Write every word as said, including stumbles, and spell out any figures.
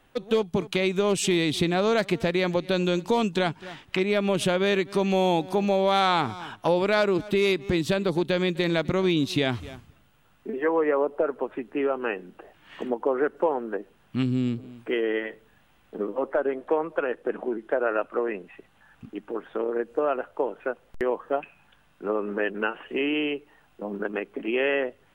porque hay dos eh, senadoras que estarían votando en contra. Queríamos saber cómo, cómo va a obrar usted pensando justamente en la provincia. Yo voy a votar positivamente, como corresponde, uh-huh. que votar en contra es perjudicar a la provincia. Y por sobre todas las cosas, Rioja, donde nací, donde me crié,